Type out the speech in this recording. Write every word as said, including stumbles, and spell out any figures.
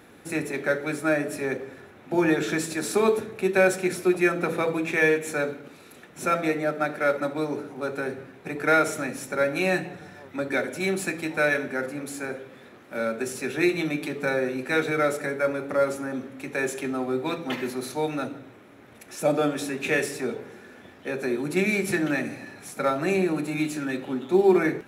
Как вы знаете, более шестисот китайских студентов обучается. Сам я неоднократно был в этой прекрасной стране. Мы гордимся Китаем, гордимся э, достижениями Китая. И каждый раз, когда мы празднуем китайский Новый год, мы, безусловно, становимся частью этой удивительной страны, удивительной культуры.